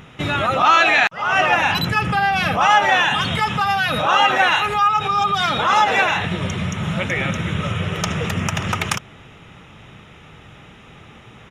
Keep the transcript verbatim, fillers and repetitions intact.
வாழ்க.